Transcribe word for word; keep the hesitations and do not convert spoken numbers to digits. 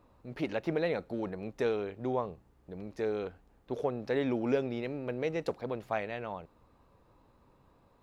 มึงผิดแล้วที่มาเล่นกับกูเดี๋ยวมึงเจอด้วงเดี๋ยวมึงเจอทุกคนจะได้รู้เรื่องนี้เนี่ยมันไม่ได้จบแค่บนไฟแน่นอน